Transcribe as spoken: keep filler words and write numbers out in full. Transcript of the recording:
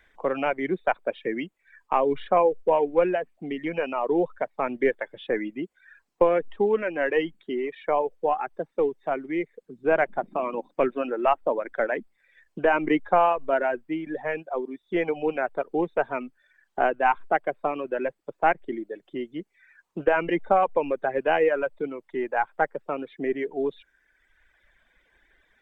کرونا وایروس سخته شوی او شاوخوا ولس میلیونه ناروغ کسان بیرته شوي دي. په ټول نړۍ کې شاوخوا اته سوه څلوېښت زره کسانو خپل ژوند له لاسه ورکړی. د امریکا، برازیل، هند او روسیې نومونه تر اوسه هم د اخته کسانو د لست په سر کې لیدل کېږي. د امریکا په متحده ایالتونو کې د اخته کسانو شمیرې اوس